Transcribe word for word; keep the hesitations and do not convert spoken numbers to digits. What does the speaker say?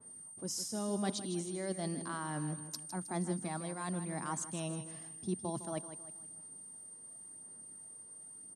was so much easier than um, our friends and family around when we were asking people for like